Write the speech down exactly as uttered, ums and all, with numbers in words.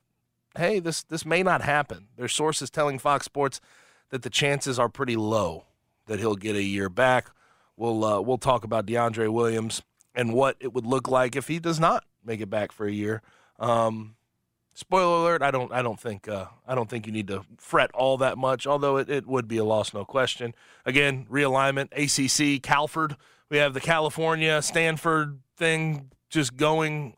hey, this this may not happen. There's sources telling Fox Sports that the chances are pretty low that he'll get a year back. We'll uh, we'll talk about DeAndre Williams and what it would look like if he does not make it back for a year. Um, spoiler alert: I don't I don't think uh, I don't think you need to fret all that much. Although it, it would be a loss, no question. Again, realignment, A C C, Calford. We have the California Stanford thing just going